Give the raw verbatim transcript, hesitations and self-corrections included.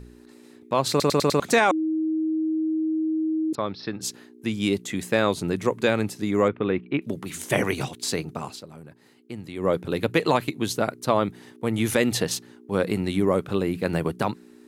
Barcelona time since the year two thousand. They dropped down into the Europa League. It will be very odd seeing Barcelona in the Europa League, a bit like it was that time when Juventus were in the Europa League and they were dumped